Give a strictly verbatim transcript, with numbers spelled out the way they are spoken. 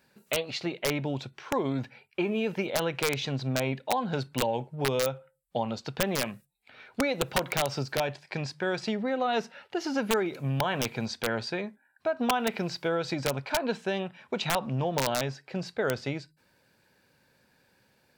actually able to prove any of the allegations made on his blog were honest opinion. We at the Podcaster's Guide to the Conspiracy realise this is a very minor conspiracy, but minor conspiracies are the kind of thing which help normalise conspiracies.